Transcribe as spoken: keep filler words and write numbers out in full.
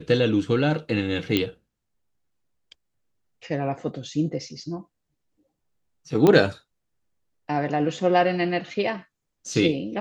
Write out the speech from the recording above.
de la luz solar en energía? Será la fotosíntesis, ¿no? ¿Segura? A ver, la luz solar en energía. Sí. Sí, la